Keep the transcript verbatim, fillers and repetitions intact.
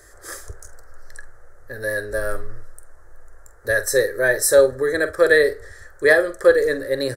And then um, that's it, right? So we're going to put it, we haven't put it in any